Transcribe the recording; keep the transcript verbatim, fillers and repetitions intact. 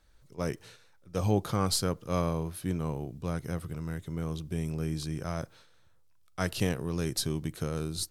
like the whole concept of, you know, black African American males being lazy, I I can't relate to, because